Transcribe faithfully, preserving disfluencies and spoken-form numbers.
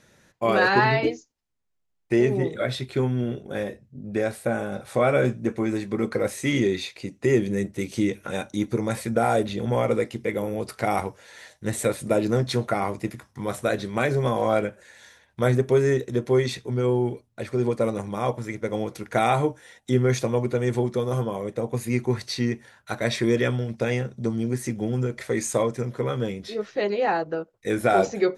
Olha, teve, Mas, teve, eu hum, acho que um é, dessa, fora depois das burocracias que teve, né, ter que ah, ir para uma cidade, uma hora daqui pegar um outro carro. Nessa cidade não tinha um carro, teve que ir para uma cidade mais uma hora. Mas depois, depois o meu, as coisas voltaram ao normal, consegui pegar um outro carro e o meu estômago também voltou ao normal. Então eu consegui curtir a cachoeira e a montanha domingo e segunda, que foi sol tranquilamente. e o feriado? Exato. Conseguiu